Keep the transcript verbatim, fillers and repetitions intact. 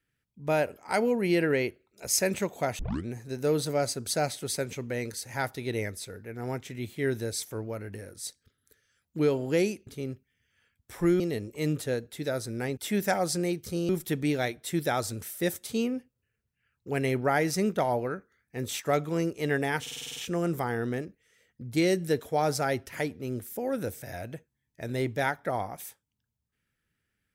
But I will reiterate a central question that those of us obsessed with central banks have to get answered, and I want you to hear this for what it is. Will late prove and into two thousand nine, two thousand eighteen prove to be like two thousand fifteen, when a rising dollar and struggling international environment did the quasi-tightening for the Fed, and they backed off?